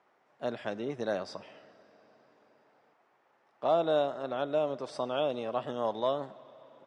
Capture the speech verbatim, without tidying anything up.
الحديث لا يصح. قال العلامة الصنعاني رحمه الله: